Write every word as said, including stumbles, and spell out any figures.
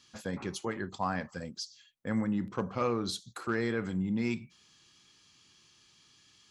think, it's what your client thinks. And when you propose creative and unique